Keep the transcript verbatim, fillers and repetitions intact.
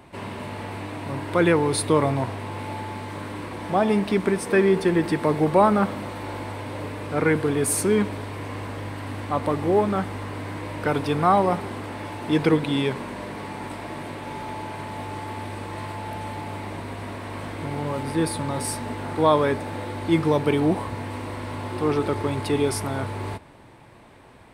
Вот по левую сторону маленькие представители типа губана, рыбы лисы, апогона, кардинала и другие. Вот здесь у нас плавает иглобрюх, тоже такое интересное